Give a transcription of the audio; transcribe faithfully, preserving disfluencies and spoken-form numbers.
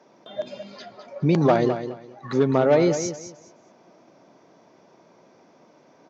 Meanwhile, Guimarães